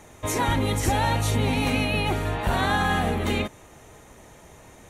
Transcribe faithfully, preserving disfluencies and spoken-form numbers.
Time you touch me, I